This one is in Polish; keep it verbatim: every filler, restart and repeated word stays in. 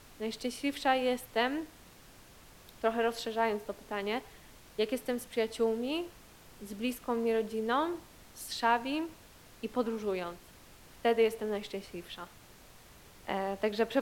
Najszczęśliwsza jestem, trochę rozszerzając to pytanie, jak jestem z przyjaciółmi, z bliską mi rodziną, z Szawim i podróżując. Wtedy jestem najszczęśliwsza. E, także